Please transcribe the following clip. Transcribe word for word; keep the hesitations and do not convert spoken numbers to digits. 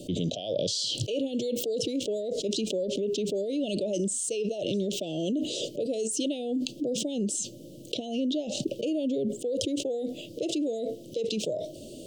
You can call us. eight hundred, four three four, five four five four. You want to go ahead and save that in your phone because, you know, we're friends. Callie and Jeff. eight hundred, four three four, five four five four.